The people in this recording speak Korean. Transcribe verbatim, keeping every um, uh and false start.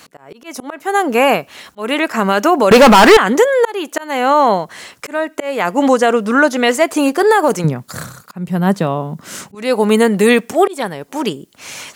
이게 정말 편한 게 머리를 감아도 머리가 말을 안 듣는 날이 있잖아요. 그럴 때 야구 모자로 눌러주면 세팅이 끝나거든요. 크, 간편하죠. 우리의 고민은 늘 뿔이잖아요. 뿔이.